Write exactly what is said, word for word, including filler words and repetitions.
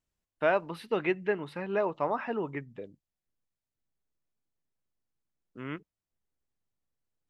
فبسيطة جدا وسهلة وطعمها حلو جدا. امم.